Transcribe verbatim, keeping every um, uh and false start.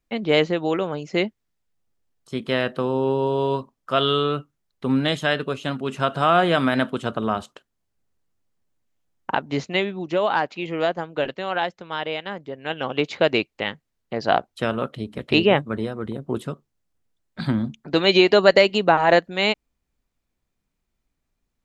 जैसे बोलो वहीं से। ठीक है, तो कल तुमने शायद क्वेश्चन पूछा था या मैंने पूछा था लास्ट? आप जिसने भी पूछा हो, आज की शुरुआत हम करते हैं और आज तुम्हारे है ना जनरल नॉलेज का देखते हैं हिसाब। चलो ठीक है, ठीक ठीक है, है। बढ़िया बढ़िया, पूछो। हम्म। तुम्हें ये तो पता है कि भारत में